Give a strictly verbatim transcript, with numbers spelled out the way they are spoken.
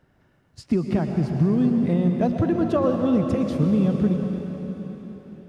Steel Cactus Brewing, and that's pretty much all it really takes for me. I'm pretty